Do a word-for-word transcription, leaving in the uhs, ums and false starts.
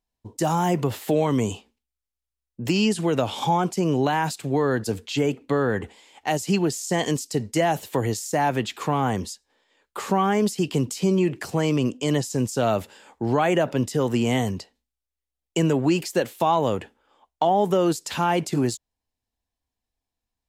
die before me. These were the haunting last words of Jake Bird as he was sentenced to death for his savage crimes. Crimes he continued claiming innocence of right up until the end. In the weeks that followed, all those tied to his